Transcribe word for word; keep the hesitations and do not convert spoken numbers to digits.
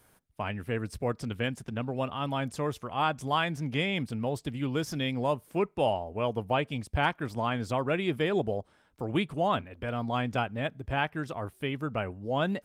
Find your favorite sports and events at the number one online source for odds, lines, and games. And most of you listening love football. Well, the Vikings-Packers line is already available for week one at bet online dot net. The Packers are favored by one